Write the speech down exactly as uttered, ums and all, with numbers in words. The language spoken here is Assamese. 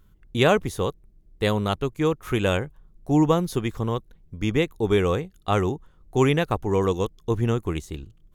ইয়াৰ পিছত তেওঁ নাটকীয় থ্ৰিলাৰ কুৰবান ছবিখনত বিবেক ওবেৰয় আৰু কৰিনা কাপুৰৰ লগত অভিনয় কৰিছিল।